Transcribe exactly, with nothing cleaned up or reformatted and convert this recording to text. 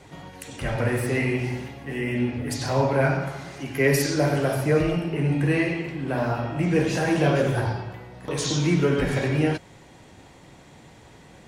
que aparece en esta obra y que es la relación entre la libertad y la verdad. Es un libro, el de Jeremías,